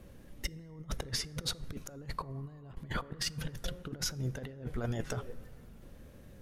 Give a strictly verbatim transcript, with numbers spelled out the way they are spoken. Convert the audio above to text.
Tiene unos trescientos hospitales con una de las mejores infraestructuras sanitarias del planeta.